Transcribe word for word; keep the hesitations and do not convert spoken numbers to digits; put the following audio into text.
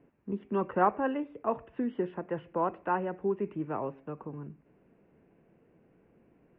Nicht nur körperlich, auch psychisch hat der Sport daher positive Auswirkungen.